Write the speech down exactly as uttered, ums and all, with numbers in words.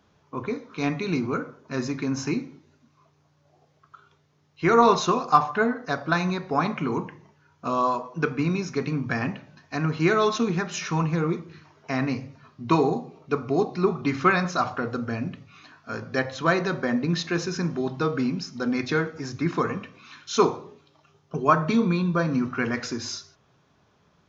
Okay, cantilever, as you can see. Here also, after applying a point load, uh, the beam is getting bent, and here also we have shown here with N A, though the both look different after the bend. Uh, that's why the bending stresses in both the beams, the nature is different. So what do you mean by neutral axis?